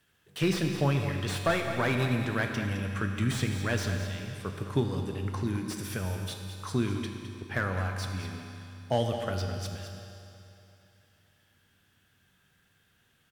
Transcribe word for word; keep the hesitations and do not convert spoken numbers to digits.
Case in point here, despite writing and directing and a producing resume for Pakula that includes the films Klute, The Parallax View, All the President's Men,